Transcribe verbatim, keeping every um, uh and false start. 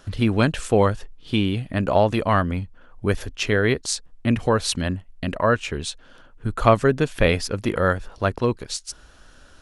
And he went forth, he and all the army, with chariots and horsemen and archers, who covered the face of the earth like locusts.